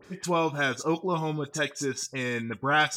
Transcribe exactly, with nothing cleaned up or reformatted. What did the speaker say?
Big twelve has Oklahoma, Texas, and Nebraska.